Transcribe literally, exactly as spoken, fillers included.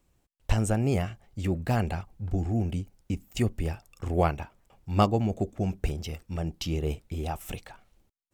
Tanzania, Uganda, Burundi, Ethiopia, Rwanda. Mago moko kuom pinje mantiere e Afrika.